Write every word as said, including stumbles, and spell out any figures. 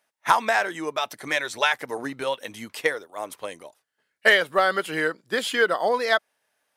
How mad are you about the Commanders' lack of a rebuild, and do you care that Ron's playing golf? Hey, it's Brian Mitchell here. This year, the only app